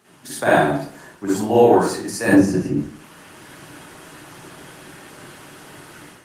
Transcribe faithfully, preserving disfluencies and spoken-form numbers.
expand, which lowers its density.